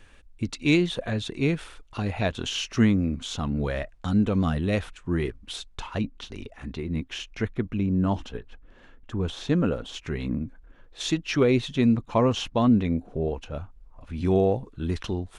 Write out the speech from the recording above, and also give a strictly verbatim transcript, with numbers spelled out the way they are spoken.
It is as if I had a string somewhere under my left ribs, tightly and inextricably knotted to a similar string situated in the corresponding quarter of your little